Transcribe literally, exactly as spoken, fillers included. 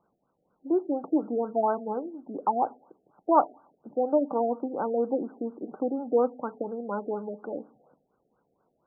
This includes the environment, the arts, sports, gender equality, and labor issues, including those concerning migrant workers.